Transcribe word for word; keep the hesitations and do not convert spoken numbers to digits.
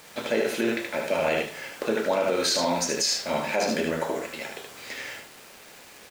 I play the flute. I thought I'd put one of those songs that um, hasn't been recorded yet.